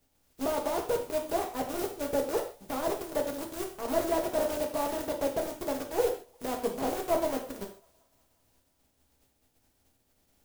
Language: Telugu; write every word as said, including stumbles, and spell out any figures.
మా వాట్సాప్ గ్రూప్ లో అడ్మినిస్ట్రేటర్లు భారత గురించి అమర్యాదకరమైన కామెంట్ పెట్టనిచ్చినందుకు నాకు భయం కోపం వచ్చింది.